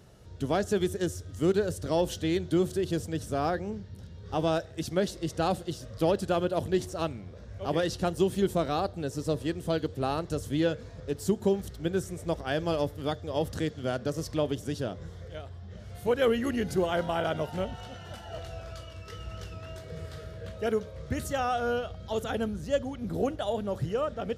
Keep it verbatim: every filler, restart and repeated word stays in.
Du weißt ja, wie es ist. Würde es draufstehen, dürfte ich es nicht sagen. Aber ich möchte, ich darf, ich deute damit auch nichts an. Okay. Aber ich kann so viel verraten. Es ist auf jeden Fall geplant, dass wir in Zukunft mindestens noch einmal auf Wacken auftreten werden. Das ist, glaube ich, sicher. Ja. Vor der Reunion-Tour einmal dann noch, ne? Ja, du bist ja äh, aus einem sehr guten Grund auch noch hier, damit